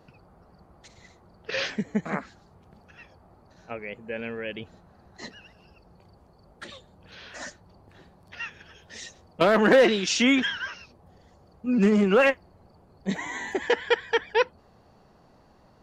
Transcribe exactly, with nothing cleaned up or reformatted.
Okay, then I'm ready. I'm ready, she.